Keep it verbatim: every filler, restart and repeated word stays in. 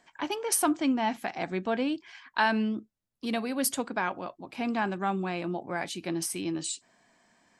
I think there's something there for everybody. Um, you know, we always talk about what, what came down the runway and what we're actually going to see in the sh-